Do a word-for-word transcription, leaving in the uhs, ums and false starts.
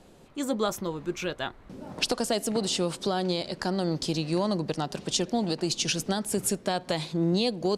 из областного бюджета. Что касается будущего в плане экономики региона, губернатор подчеркнул, две тысячи шестнадцатый, цитата, «не год